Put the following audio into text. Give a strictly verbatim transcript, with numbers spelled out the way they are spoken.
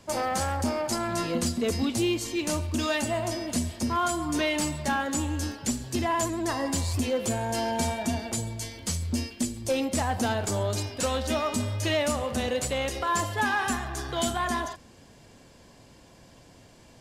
Y este bullicio cruel aumenta mi gran ansiedad. En cada rostro yo creo verte pasar todas las